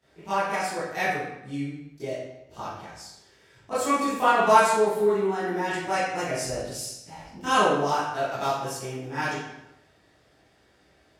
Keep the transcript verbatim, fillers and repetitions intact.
A podcast wherever you get podcasts. Let's run through the final box score for the Orlando Magic. Like, like I said, just not a lot about this game. The Magic